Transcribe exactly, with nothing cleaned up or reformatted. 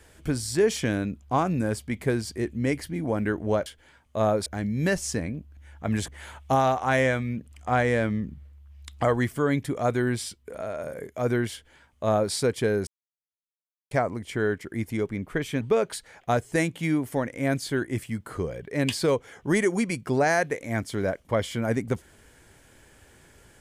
position on this because it makes me wonder what uh, I'm missing. I'm just, uh, I am, I am uh, referring to others, uh, others uh, such as Catholic Church or Ethiopian Christian books. Uh, thank you for an answer if you could. And so, Rita, we'd be glad to answer that question. I think the